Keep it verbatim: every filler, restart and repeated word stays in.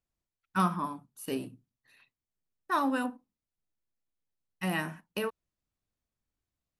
Aham, sei. Não, eu. É.